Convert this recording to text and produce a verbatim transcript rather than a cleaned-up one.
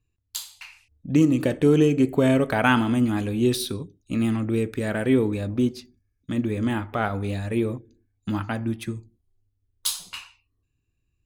Dini katoli gikwero karama me nywalo Yesu I nino dwe pyeraryo wiye abic me dwe me apar wiye aryo mwaka ducu.